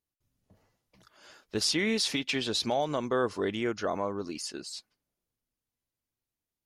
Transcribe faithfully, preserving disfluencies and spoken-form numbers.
The series features a small number of radio drama releases.